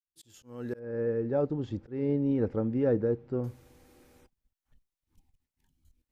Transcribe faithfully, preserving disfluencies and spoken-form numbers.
Ci sono gli, eh, gli autobus, i treni, la tranvia, hai detto?